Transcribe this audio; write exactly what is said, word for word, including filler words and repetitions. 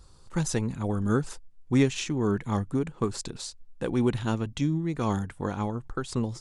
Pressing our mirth, we assured our good hostess that we would have a due regard for our personal